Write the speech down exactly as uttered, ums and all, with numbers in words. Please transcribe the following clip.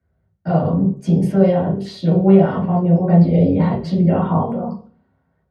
呃，景色呀、食物呀方面，我感觉也还是比较好的。